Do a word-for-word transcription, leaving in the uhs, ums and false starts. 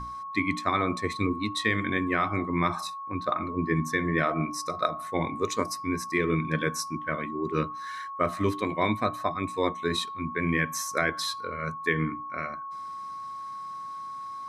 digitale und Technologiethemen in den Jahren gemacht, unter anderem den zehn Milliarden Start-up-Fonds im Wirtschaftsministerium in der letzten Periode, war für Luft- und Raumfahrt verantwortlich und bin jetzt seit äh, dem äh,